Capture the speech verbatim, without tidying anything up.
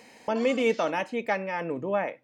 มันไม่ดีต่อหน้าที่การงานหนูด้วย